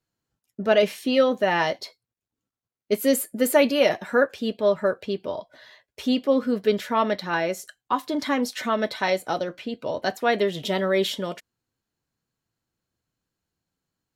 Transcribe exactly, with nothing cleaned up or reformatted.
But I feel that it's this this idea, hurt people hurt people. People who've been traumatized oftentimes traumatize other people. That's why there's generational